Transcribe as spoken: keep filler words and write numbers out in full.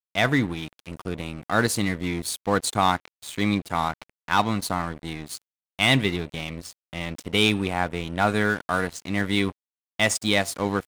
every week, including artist interviews, sports talk, streaming talk, album song reviews, and video games. And today we have another artist interview. S D S over